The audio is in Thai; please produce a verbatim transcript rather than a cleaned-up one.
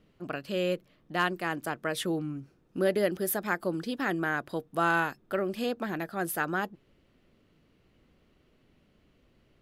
ประเทศด้านการจัดประชุมเมื่อเดือนพฤษภาคมที่ผ่านมาพบว่ากรุงเทพมหานครสามารถ